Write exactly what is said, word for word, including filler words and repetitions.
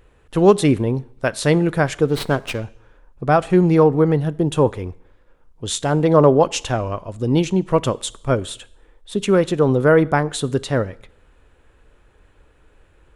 Towards evening, that same Lukashka the Snatcher, about whom the old women had been talking, was standing on a watchtower of the Nizhny Prototsk post, situated on the very banks of the Terek.